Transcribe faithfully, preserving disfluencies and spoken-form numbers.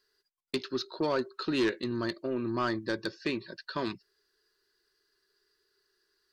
It was quite clear in my own mind that the thing had come.